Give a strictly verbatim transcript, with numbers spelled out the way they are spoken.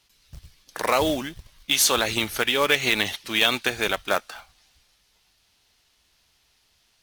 Raúl hizo las inferiores en Estudiantes de La Plata.